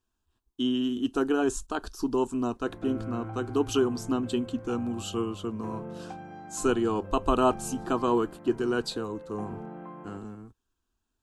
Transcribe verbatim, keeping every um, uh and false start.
I, i ta gra jest tak cudowna, tak piękna, tak dobrze ją znam dzięki temu, że, że no serio, paparazzi kawałek kiedy leciał, to